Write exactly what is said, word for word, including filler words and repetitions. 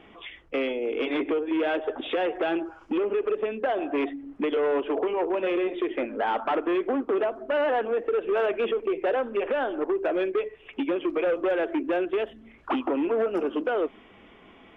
Eh, en estos días ya están los representantes de los Juegos Bonaerenses en la parte de cultura para nuestra ciudad, aquellos que estarán viajando justamente y que han superado todas las instancias y con muy buenos resultados.